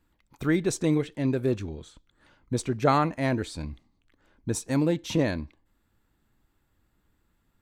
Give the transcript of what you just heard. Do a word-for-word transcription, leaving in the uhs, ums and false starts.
Three distinguished individuals, Mister John Anderson, Miss Emily Chin,